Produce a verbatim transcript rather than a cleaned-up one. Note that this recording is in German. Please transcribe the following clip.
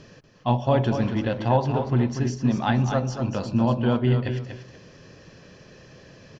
Auch heute sind wieder tausende Polizisten im Einsatz, um das Nordderby F